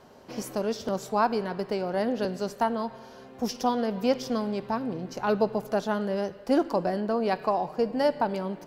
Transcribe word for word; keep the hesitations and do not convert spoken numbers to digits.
Historyczne o sławie nabytej orężyn zostaną puszczone w wieczną niepamięć albo powtarzane tylko będą jako ohydne pamiątki